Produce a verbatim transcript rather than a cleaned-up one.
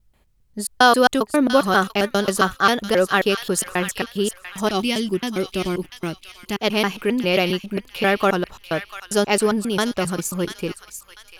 যোৱা অক্টোবৰ মাহত এজন আফগান আৰক্ষীয়ে খোজকাঢ়ি হলদিয়াল গোটৰ ওপৰত এটা হেণ্ড গ্ৰেনেড গ্ৰেনেড খেলাৰ ফলত এজন জোৱান নিহত হৈছিল।